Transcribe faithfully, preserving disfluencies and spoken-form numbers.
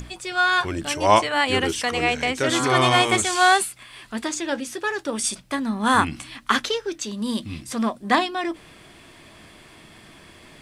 こんにちは。こんにちは。よろしくお願いいたします。よろしくお願いいたします。私がビスバルトを知ったのは、うん、秋口にその大丸